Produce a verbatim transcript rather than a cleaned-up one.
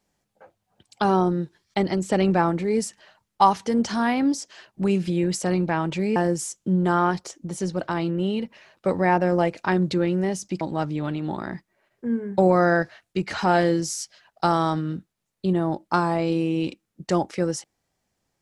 um, and, and setting boundaries, oftentimes we view setting boundaries as not, this is what I need, but rather like, I'm doing this because I don't love you anymore. Mm. Or because, um, you know, I don't feel the same